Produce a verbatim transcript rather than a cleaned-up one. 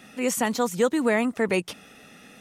The essentials you'll be wearing for vacation.